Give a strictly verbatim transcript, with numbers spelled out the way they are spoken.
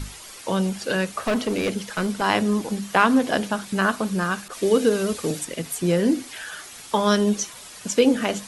und äh, kontinuierlich dranbleiben und damit einfach nach und nach große Wirkung zu erzielen. Und deswegen heißt